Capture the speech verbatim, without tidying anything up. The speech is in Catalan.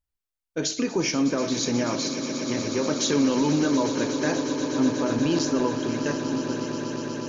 Explico això amb tals i senyals, ja que jo vaig ser un alumne maltractat amb permís de l'autoritat pública.